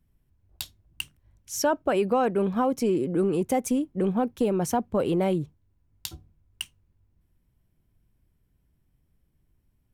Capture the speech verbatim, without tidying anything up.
Sappo e go'o ɗum hawti ɗum e tati ɗum hokkema sappo e nayi.